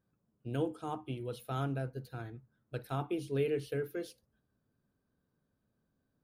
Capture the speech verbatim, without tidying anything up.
No copy was found at the time, but copies later surfaced.